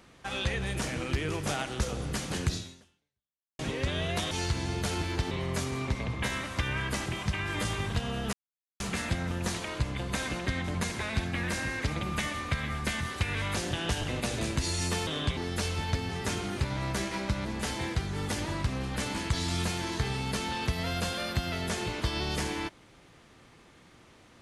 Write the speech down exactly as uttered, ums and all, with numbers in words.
Living and a little about love.